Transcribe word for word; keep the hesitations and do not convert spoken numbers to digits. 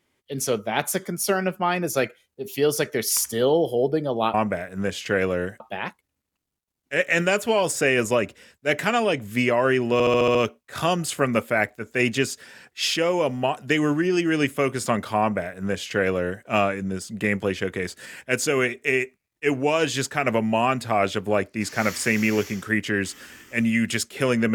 And so that's a concern of mine, is like, it feels like they're still holding a lot combat in this trailer back. And that's what I'll say is like that kind of like V R-y look comes from the fact that they just show a mo- they were really, really focused on combat in this trailer, uh, in this gameplay showcase. And so it, it, it was just kind of a montage of like these kind of samey looking creatures and you just killing them